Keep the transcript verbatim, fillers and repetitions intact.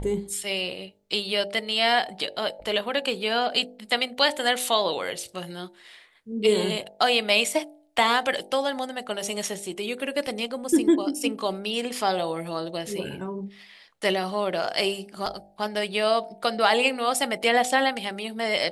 Sí, y yo tenía, yo, oh, te lo juro que yo, y también puedes tener followers, pues, ¿no? Ya. Eh, oye, me hice tan, pero todo el mundo me conoce en ese sitio. Yo creo que tenía como cinco, cinco mil followers o algo así. Wow. Te lo juro. Y cu- cuando yo, cuando alguien nuevo se metía a la sala, mis amigos me,